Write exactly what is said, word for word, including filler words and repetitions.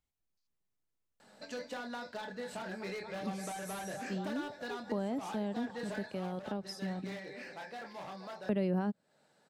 Puede ser de que otra opción, pero ibas a